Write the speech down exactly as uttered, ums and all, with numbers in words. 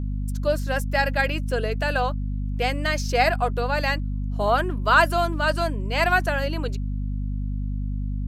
घुसघुस रस्त्यार गाडी चलयतालों तेन्ना शॅर ऑटोवाल्यान हॉर्न वाजोवन वाजोवन नॅर्वां चाळयलीं म्हजीं.